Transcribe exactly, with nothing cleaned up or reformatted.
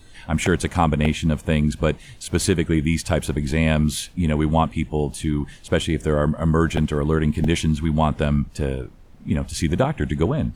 I'm sure it's a combination of things, but specifically these types of exams, you know, we want people to, especially if there are emergent or alerting conditions, we want them to, you know, to see the doctor, to go in.